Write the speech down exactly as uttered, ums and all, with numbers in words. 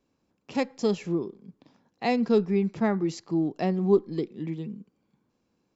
Cactus Road Anchor Green Primary School and Woodleigh Link